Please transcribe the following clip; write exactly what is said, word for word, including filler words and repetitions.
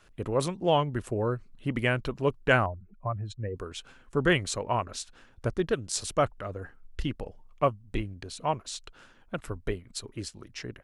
It wasn't long before he began to look down on his neighbors for being so honest that they didn't suspect other people of being dishonest and for being so easily cheated.